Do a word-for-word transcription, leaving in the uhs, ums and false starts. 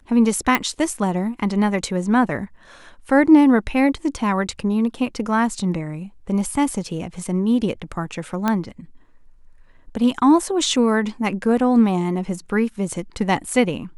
Having dispatched this letter and another to his mother, Ferdinand repaired to the Tower to communicate to Glastonbury the necessity of his immediate departure for London. But he also assured that good old man of his brief visit to that city,